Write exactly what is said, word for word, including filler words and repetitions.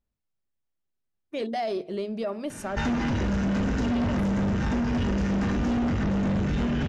E lei le invia un messaggio.